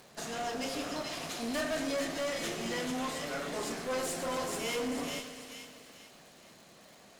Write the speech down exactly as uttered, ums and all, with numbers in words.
Ciudad de México. Independiente, tenemos, por supuesto, en